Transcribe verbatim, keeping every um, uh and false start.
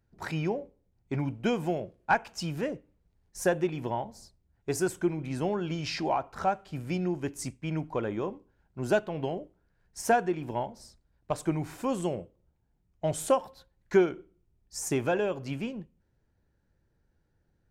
prions et nous devons activer sa délivrance. Et c'est ce que nous disons, L'Ishuatra kivinu vetzipinu kol hayom. Nous attendons sa délivrance parce que nous faisons en sorte que ces valeurs divines